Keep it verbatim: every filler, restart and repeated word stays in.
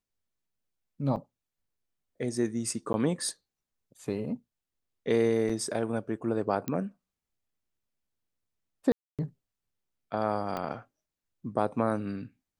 No. ¿Es de D C Comics? Sí. ¿Es alguna película de Batman? Sí. Ah, Batman